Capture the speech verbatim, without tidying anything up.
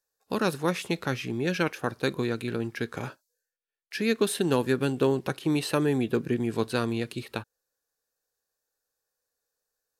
oraz właśnie Kazimierza czwartego Jagiellończyka. Czy jego synowie będą takimi samymi dobrymi wodzami jak ich tata?